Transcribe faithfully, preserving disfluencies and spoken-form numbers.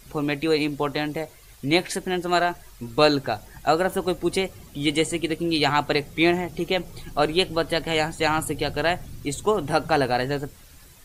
Formative important है। Next friends हमारा बल का, अगर आपसे कोई पूछे कि ये जैसे कि देखेंगे यहाँ पर एक पेड़ है, ठीक है, और ये एक बच्चा क्या है यहाँ से यहाँ से क्या कर रहा है, इसको धक्का लगा रहा है, जैसे